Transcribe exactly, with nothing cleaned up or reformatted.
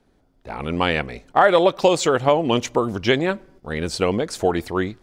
down in Miami. All right, a look closer at home. Lynchburg, Virginia. Rain and snow mix, forty-three.